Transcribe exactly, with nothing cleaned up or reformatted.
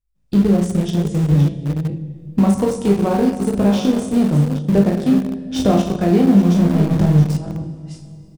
И белоснежной земли. Московские дворы запорошило снегом, да таким, что аж по колено можно было утонуть.